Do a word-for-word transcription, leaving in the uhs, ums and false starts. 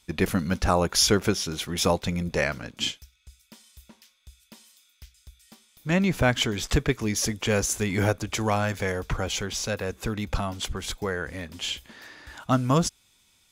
to different metallic surfaces, resulting in damage. Manufacturers typically suggest that you have the drive air pressure set at thirty pounds per square inch. On most